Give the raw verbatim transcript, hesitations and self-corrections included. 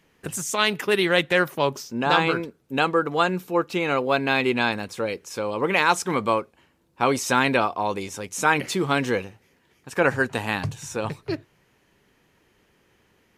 That's a signed Clitty right there, folks. Nine, numbered. Numbered one fourteen or one ninety-nine. That's right. So uh, we're going to ask him about how he signed uh, all these. Like, signed two hundred. That's got to hurt the hand. So